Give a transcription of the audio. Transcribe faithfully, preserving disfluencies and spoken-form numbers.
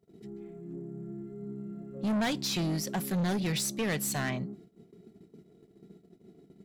You might choose a familiar spirit sign.